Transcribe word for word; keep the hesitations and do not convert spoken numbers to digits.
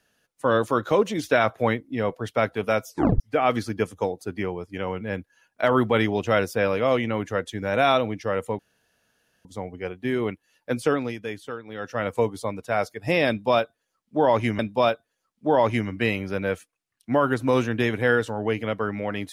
for for a coaching staff point, you know, perspective, that's obviously difficult to deal with, you know, and, and everybody will try to say like, oh, you know, we try to tune that out and we try to focus on what we got to do. And, and certainly they certainly are trying to focus on the task at hand, but we're all human, but we're all human beings. And if Marcus Mosher and David Harrison were waking up every morning